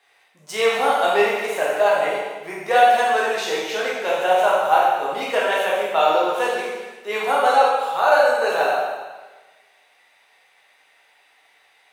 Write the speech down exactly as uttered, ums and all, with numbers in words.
जेव्हा अमेरिकी सरकारने विद्यार्थ्यांवरील शैक्षणिक कर्जाचा भार कमी करण्यासाठी पावलं उचलली तेव्हा मला फार आनंद झाला.